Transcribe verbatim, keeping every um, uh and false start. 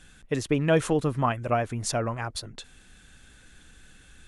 It has been no fault of mine that I have been so long absent.